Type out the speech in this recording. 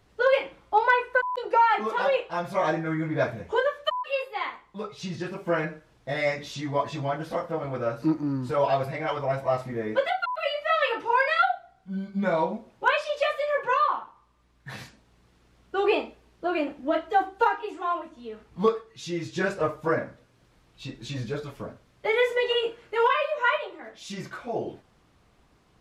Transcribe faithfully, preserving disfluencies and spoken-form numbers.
Logan, oh my fucking god, Look, tell I, me. I'm sorry, I didn't know you were gonna be back today. Who the fuck is that? Look, she's just a friend, and she wa she wanted to start filming with us. Mm-mm. So I was hanging out with her the last, last few days. What the fuck are you filming? A porno? N no. Why is she just in her bra? Logan, Logan, what the fuck is wrong with you? Look, she's just a friend. She she's just a friend. That doesn't make any. Then why are you hiding her? She's cold.